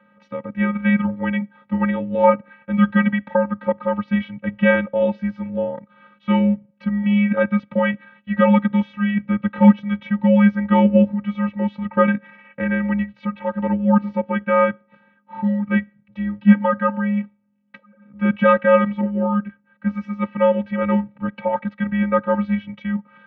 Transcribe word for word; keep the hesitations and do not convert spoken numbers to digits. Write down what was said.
stuff. At the end of the day, they're winning. They're winning a lot, and they're going to be part of a cup conversation again all season long. So to me, at this point, you got to look at those three, the, the coach and the two goalies, and go, well, who deserves most of the credit? And then when you start talking about awards and stuff like that, who, like, do you give Montgomery the Jack Adams Award? Because this is a phenomenal team. I know Rick Tocchet's going to be in that conversation too.